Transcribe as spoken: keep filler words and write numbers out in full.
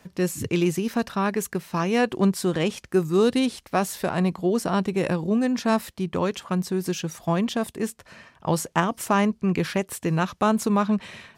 des Élysée-Vertrages gefeiert und zu Recht gewürdigt, was für eine großartige Errungenschaft die deutsch-französische Freundschaft ist, aus Erbfeinden geschätzte Nachbarn zu machen.